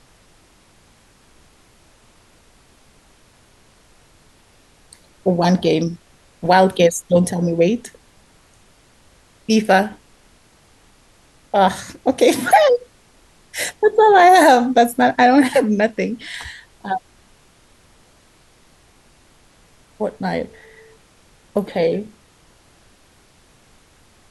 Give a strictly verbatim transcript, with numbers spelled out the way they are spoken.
One game. Wild guess, don't tell me wait. FIFA. Ah, okay, fine. That's all I have. That's not, I don't have nothing. Uh, Fortnite. Okay.